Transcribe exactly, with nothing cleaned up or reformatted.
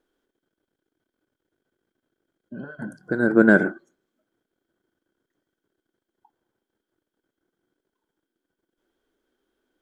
Benar-benar.